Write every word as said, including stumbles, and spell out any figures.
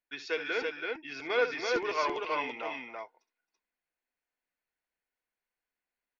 Isellen yezmer ad yessiwel ɣer wuṭṭun-nneɣ.